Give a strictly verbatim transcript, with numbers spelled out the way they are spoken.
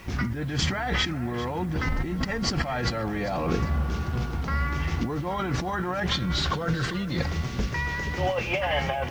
The distraction world intensifies our reality. We're going in four directions. Quadrophenia. Well, yeah, and uh